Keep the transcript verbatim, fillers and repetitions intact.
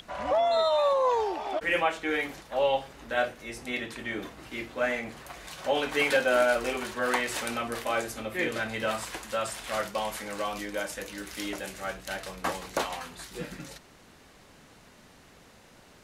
Pretty much doing all that is needed to do. Keep playing. Only thing that a uh, little bit worries when number five is on the field and he does does start bouncing around, you guys set your feet and try to tackle him with arms. Yeah.